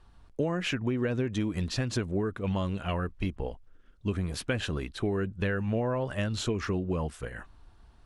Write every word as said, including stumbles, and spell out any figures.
Or should we rather do intensive work among our people, looking especially toward their moral and social welfare?